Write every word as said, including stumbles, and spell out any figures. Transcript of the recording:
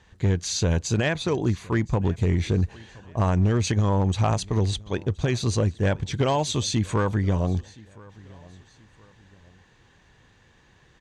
It's, uh, it's an absolutely free publication on nursing homes, hospitals, places like that. But you can also see Forever Young.